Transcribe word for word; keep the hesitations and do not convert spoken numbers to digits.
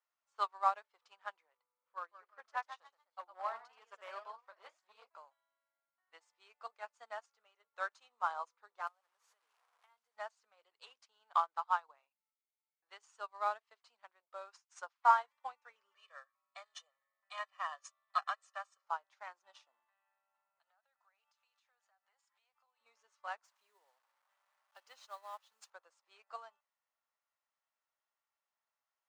Silverado fifteen hundred. For your protection, a warranty is available for this vehicle. This vehicle gets an estimated thirteen miles per gallon in the city and an estimated eighteen on the highway. This Silverado fifteen hundred boasts a five point three liter engine and has an unspecified transmission. Another great feature is that this vehicle uses flex fuel. Additional options for this vehicle and